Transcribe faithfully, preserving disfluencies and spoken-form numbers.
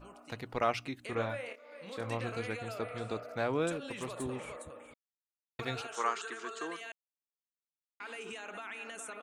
takie porażki, które cię może też w jakimś stopniu dotknęły, po prostu największe porażki w życiu.